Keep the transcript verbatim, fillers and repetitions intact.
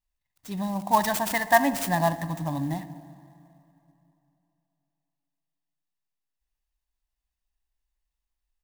自分を向上させるためにつながるってことだもんね。